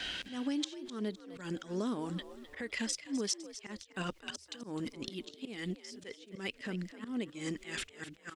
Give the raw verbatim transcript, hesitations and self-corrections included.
Now when she wanted to run alone, her custom was to catch up a stone in each hand so that she might come down again after a